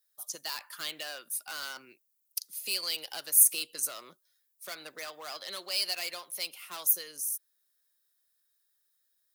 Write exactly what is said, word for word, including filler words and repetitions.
to that kind of um, feeling of escapism from the real world in a way that I don't think houses